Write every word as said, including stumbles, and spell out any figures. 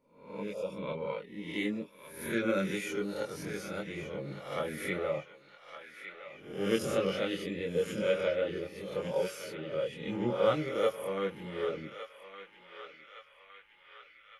Die Sachen, aber jeden Film an sich stimmt, hat das ein bisschen hatte schon einen Fehler. Du willst es dann wahrscheinlich in den letzten drei Teilen jedoch nicht davon auszugleichen. In Rogue One gedacht war die,